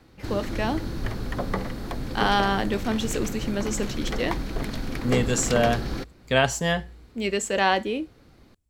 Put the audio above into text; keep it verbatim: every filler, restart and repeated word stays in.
Chlovka. A doufám, že se uslyšíme zase příště. Mějte se krásně. Mějte se rádi.